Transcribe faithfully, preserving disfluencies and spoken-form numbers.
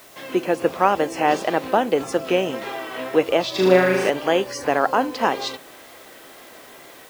because the province has an abundance of game, with estuaries and lakes that are untouched